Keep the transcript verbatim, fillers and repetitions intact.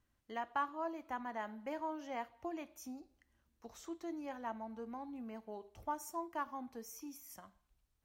La parole est à Madame Bérengère Poletti, pour soutenir l'amendement numéro trois cent quarante-six.